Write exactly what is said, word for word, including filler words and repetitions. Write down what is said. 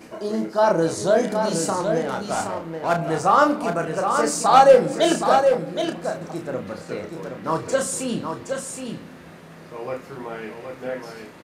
इनका रिजल्ट भी सामने आता है और निजाम की बरकत से सारे मिलकर मिलकर की तरफ बढ़ते हैं। Now just see now just see